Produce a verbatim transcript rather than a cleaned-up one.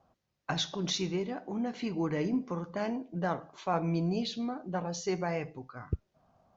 Es considera una figura important del feminisme de la seva època.